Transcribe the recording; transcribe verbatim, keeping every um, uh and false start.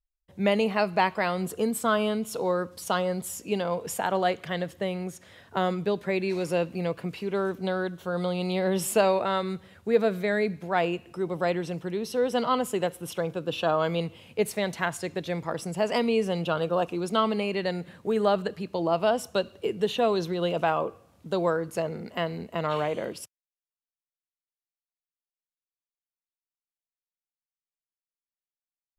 Many have backgrounds in science or science, you know, satellite kind of things. Um, Bill Prady was a, you know, computer nerd for a million years. So um, we have a very bright group of writers and producers, and honestly, that's the strength of the show. I mean, it's fantastic that Jim Parsons has Emmys and Johnny Galecki was nominated, and we love that people love us, but it, the show is really about the words and, and, and our writers.